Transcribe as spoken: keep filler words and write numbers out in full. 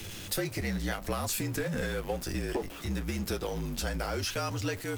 twee keer in het jaar plaatsvindt. Hè? Uh, want uh, in de winter dan zijn de huiskamers lekker